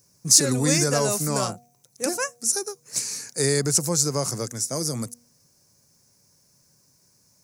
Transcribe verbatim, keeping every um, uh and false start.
של וויד על האופנוע. יפה. בסדר. בסופו של דבר, חבר הכנסת האוזר